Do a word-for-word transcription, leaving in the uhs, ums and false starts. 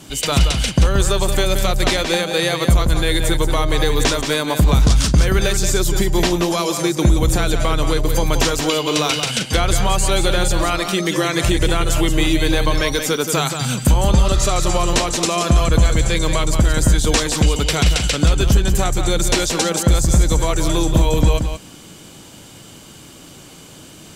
Birds of a feather fly together. If they ever talking negative about me, they was never in my fly. Made relationships with people who knew I was lethal. We were tightly bound away before my dress will ever lie. Got a small circle that's around and keep me grounded, keep it honest with me, even if I make it to the top. Phone on the charger while I'm watching Law and Order. Got me thinking about this current situation with the cop. Another trending topic of discussion, real discussion. Sick of all these loopholes, Lord.